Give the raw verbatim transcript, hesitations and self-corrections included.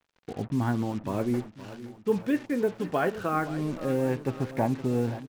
Oppenheimer und Barbie so ein bisschen dazu beitragen, äh, dass das Ganze